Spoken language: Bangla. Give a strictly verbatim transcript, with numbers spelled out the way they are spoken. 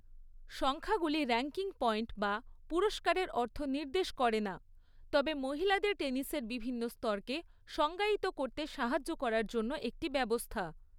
সংখ্যাগুলি রঙ্কিং পয়েন্ট বা পুরস্কারের অর্থ নির্দেশ করে না, তবে মহিলাদের টেনিসের বিভিন্ন স্তরকে সংজ্ঞায়িত করতে সাহায্য করার জন্য একটি ব্যবস্থা।